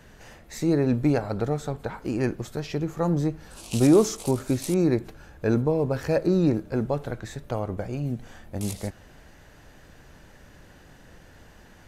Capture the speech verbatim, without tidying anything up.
سير البيعة دراسة وتحقيق للأستاذ شريف رمزي بيذكر في سيرة البابا خائيل البطرك الستة وأربعين ان كان